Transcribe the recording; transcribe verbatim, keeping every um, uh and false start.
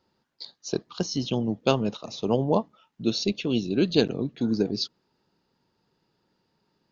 Cette précision nous permettra, selon moi, de sécuriser le dialogue que vous avez souhaité.